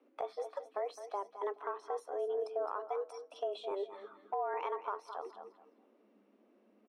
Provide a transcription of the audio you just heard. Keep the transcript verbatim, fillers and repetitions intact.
This is the first step in a process leading to authentication or an apostille.